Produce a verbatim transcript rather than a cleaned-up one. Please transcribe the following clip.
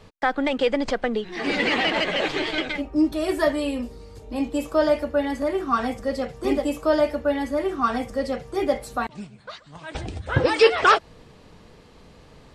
కాకుండా ఇంకేదైనా చెప్పండి. ఇన్ కేస్ అది నేను తీసుకోలేకపోయినా సరే హానెస్ట్ గా చెప్తే తీసుకోలేకపోయినా సరే హానెస్ట్ గా చెప్తే దట్స్ ఫైన్.